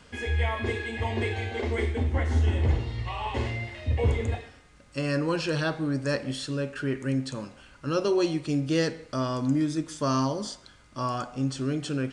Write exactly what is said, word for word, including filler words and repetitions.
And once you're happy with that, you select create ringtone. Another way you can get uh, music files uh, into Ringtone